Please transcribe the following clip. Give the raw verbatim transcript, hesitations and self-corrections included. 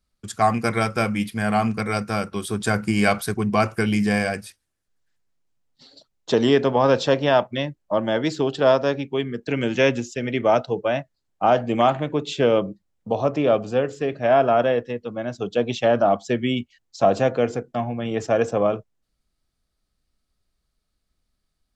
कुछ काम कर रहा था, बीच में आराम कर रहा था, तो सोचा कि आपसे कुछ बात कर ली जाए आज। चलिए, तो बहुत अच्छा किया आपने। और मैं भी सोच रहा था कि कोई मित्र मिल जाए जिससे मेरी बात हो पाए। आज दिमाग में कुछ अ, बहुत ही अब्जर्ड से ख्याल आ रहे थे, तो मैंने सोचा कि शायद आपसे भी साझा कर सकता हूँ मैं ये सारे सवाल।